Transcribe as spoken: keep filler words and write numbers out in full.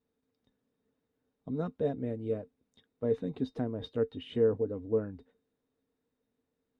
I'm not Batman yet, but I think it's time I start to share what I've learned.